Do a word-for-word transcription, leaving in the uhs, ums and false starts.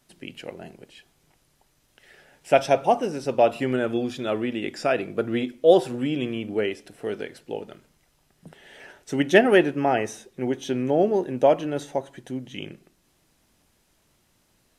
speech or language. Such hypotheses about human evolution are really exciting, but we also really need ways to further explore them. So we generated mice in which the normal endogenous F O X P two gene